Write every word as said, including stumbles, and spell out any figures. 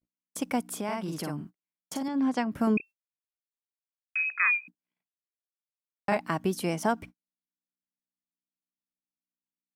치카치약 이 종, 천연 화장품 아비주에서